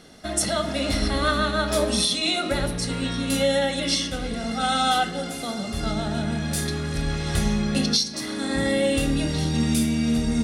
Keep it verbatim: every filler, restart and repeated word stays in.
Tell me how, year after year, you show your heart would fall apart each time you hear